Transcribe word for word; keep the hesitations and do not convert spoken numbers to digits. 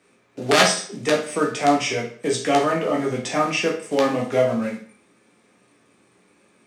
West Deptford Township is governed under the Township form of government.